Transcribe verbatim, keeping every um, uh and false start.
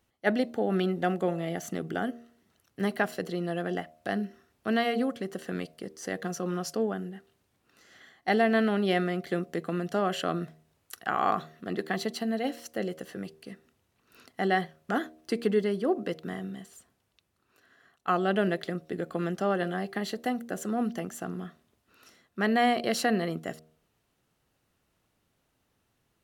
Jag blir påmind de gånger jag snubblar, när kaffet rinner över läppen och när jag gjort lite för mycket så jag kan somna stående. Eller när någon ger mig en klumpig kommentar som ja, men du kanske känner efter lite för mycket. Eller va? Tycker du det är jobbigt med M S? Alla de där klumpiga kommentarerna är kanske tänkta som omtänksamma. Men nej, jag känner inte efter.